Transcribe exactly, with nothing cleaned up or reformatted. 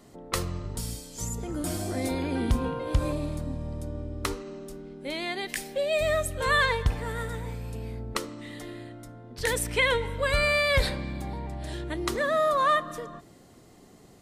single friend, and it feels like I just can't win. I know what to do.